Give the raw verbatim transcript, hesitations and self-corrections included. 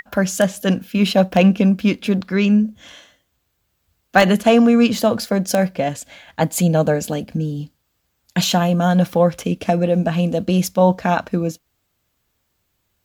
persistent fuchsia pink and putrid green. By the time we reached Oxford Circus, I'd seen others like me. A shy man of forty cowering behind a baseball cap who was